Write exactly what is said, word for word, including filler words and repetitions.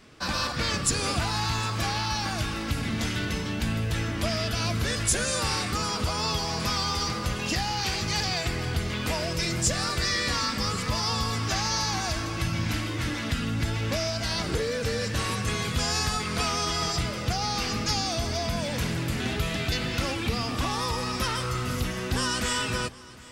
I've been to Harvard, but I've been to Oklahoma. Yeah, yeah. Won't you tell me I was born there? But I really don't remember. No, no. In Oklahoma, I never.